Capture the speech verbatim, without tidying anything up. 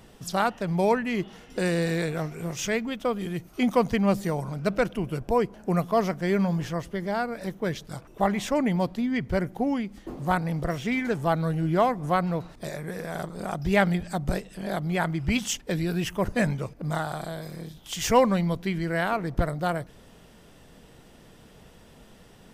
State, mogli, eh, al seguito, di, in continuazione, dappertutto. E poi una cosa che io non mi so spiegare è questa: quali sono i motivi per cui vanno in Brasile, vanno a New York, vanno eh, a, Miami, a, a Miami Beach e via discorrendo, ma eh, ci sono i motivi reali per andare